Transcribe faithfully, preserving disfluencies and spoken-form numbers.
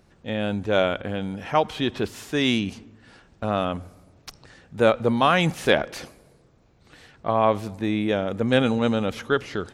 and uh, and helps you to see um, the the mindset of the uh, the men and women of Scripture